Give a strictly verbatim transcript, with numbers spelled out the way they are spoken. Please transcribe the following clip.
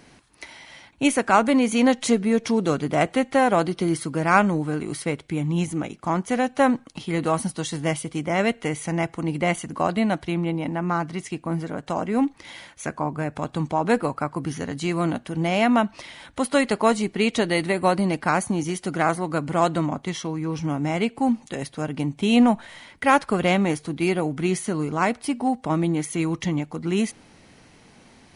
Isak Albeniz inače bio čudo od deteta, roditelji su ga rano uveli u svet pijanizma i koncerata. hiljadu osamsto šezdeset devete. sa nepunih deset godina primljen je na Madridski konzervatorijum, sa koga je potom pobegao kako bi zarađivao na turnejama. Postoji takođe i priča da je dve godine kasnije iz istog razloga brodom otišao u Južnu Ameriku, to jest u Argentinu. Kratko vreme je studirao u Briselu i Leipzigu, pominje se i učenje kod Liszt.